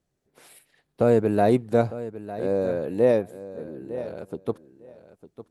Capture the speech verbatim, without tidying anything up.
طيب اللعيب ده آه لعب في ال- في التوب